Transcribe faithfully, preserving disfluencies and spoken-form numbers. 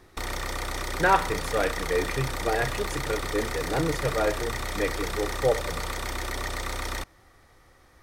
Nach dem Zweiten Weltkrieg war er Vizepräsident der Landesverwaltung Mecklenburg-Vorpommern.